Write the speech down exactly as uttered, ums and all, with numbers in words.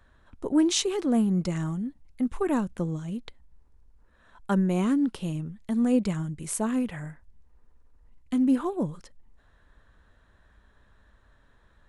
But when she had lain down and put out the light, a man came and lay down beside her. And behold,